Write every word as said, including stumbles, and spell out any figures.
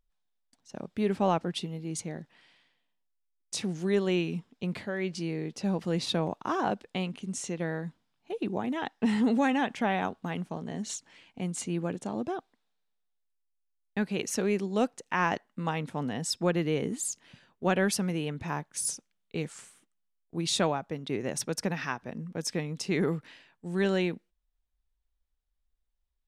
So beautiful opportunities here to really encourage you to hopefully show up and consider, hey, why not? Why not try out mindfulness and see what it's all about? Okay, so we looked at mindfulness, what it is, what are some of the impacts if we show up and do this, what's going to happen, what's going to really